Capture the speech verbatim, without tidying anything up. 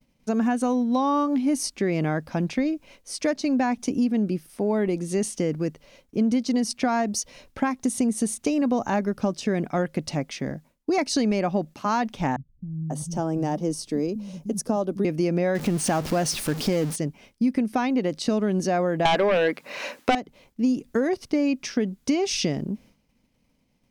has a long history in our country, stretching back to even before it existed, with indigenous tribes practicing sustainable agriculture and architecture. We actually made a whole podcast telling that history. It's called A Brief of the American Southwest for Kids, and you can find it at children's hour dot org. But the Earth Day tradition